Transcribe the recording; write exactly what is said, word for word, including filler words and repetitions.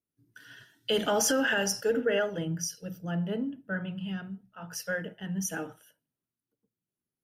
It also has good rail links with London, Birmingham, Oxford and the South.